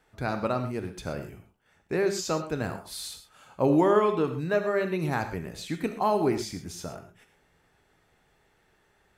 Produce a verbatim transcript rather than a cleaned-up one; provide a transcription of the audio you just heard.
time, but I'm here to tell you, there's something else. A world of never-ending happiness. You can always see the sun.